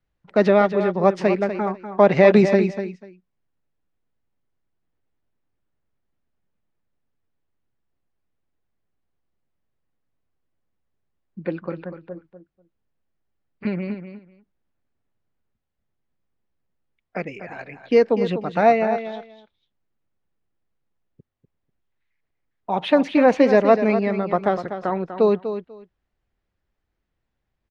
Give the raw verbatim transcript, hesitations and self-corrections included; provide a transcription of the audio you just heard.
आपका जवाब मुझे बहुत सही लगा और है भी सही। बिल्कुल बिल्कुल। हम्म हम्म, हम्म। अरे यार ये तो मुझे पता है यार। ऑप्शंस की वैसे जरूरत नहीं है, मैं बता सकता हूँ तो।